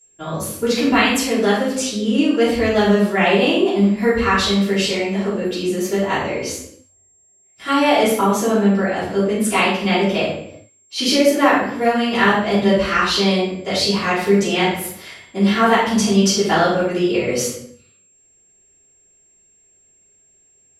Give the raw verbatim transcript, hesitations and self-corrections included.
which combines her love of tea with her love of writing and her passion for sharing the hope of Jesus with others. Kaya is also a member of Open Sky Connecticut. She shares about growing up and the passion that she had for dance and how that continued to develop over the years.